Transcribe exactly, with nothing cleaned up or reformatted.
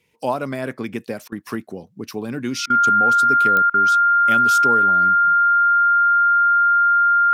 automatically get that free prequel, which will introduce you to most of the characters and the storyline